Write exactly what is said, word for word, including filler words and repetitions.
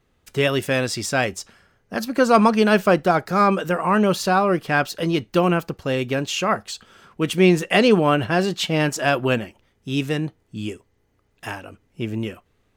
daily fantasy sites. That's because on Monkey Knife Fight dot com, there are no salary caps and you don't have to play against sharks, which means anyone has a chance at winning. Even you, Adam, even you.